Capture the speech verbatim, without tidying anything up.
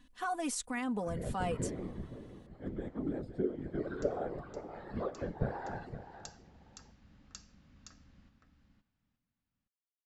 how they scramble and fight. Look at that.